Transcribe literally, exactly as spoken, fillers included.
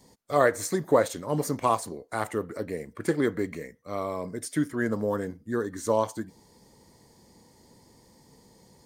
All right, it's a sleep question. Almost impossible after a, a game, particularly a big game. Um, it's two, three in the morning. You're exhausted.